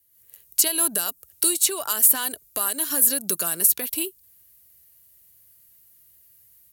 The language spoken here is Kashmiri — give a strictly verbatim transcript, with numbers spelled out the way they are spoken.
چلو دپ تُہۍ چھِو آسان پانہٕ حضرت دُکانس پٮ۪ٹھٕے؟